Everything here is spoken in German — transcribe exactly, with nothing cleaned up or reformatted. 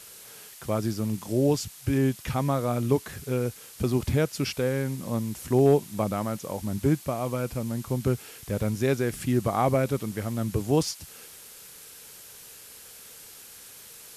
quasi so ein Großbild-Kamera-Look äh, versucht herzustellen. Und Flo war damals auch mein Bildbearbeiter, mein Kumpel. Der hat dann sehr, sehr viel bearbeitet und wir haben dann bewusst